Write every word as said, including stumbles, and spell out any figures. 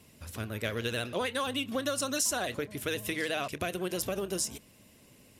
I finally got rid of them. Oh wait, no, I need windows on this side. Quick, before they figure it out. Okay, by the windows, by the windows.